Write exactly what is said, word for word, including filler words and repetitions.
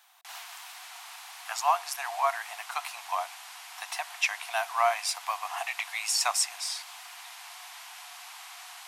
As long as they're water in a cooking pot, the temperature cannot rise above one hundred degrees Celsius.